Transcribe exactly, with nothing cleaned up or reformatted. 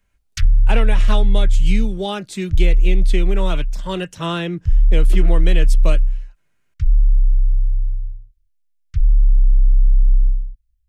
I don't know how much you want to get into. We don't have a ton of time, you know, a few more minutes, but